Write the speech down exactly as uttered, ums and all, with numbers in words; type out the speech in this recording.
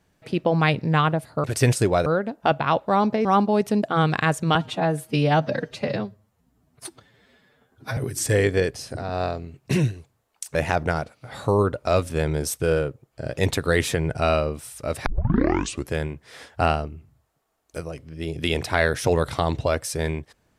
People might not have heard, potentially why heard about rhombi- rhomboids and, um, as much as the other two. I would say that um, they have not heard of them as the uh, integration of of within um, like the the entire shoulder complex and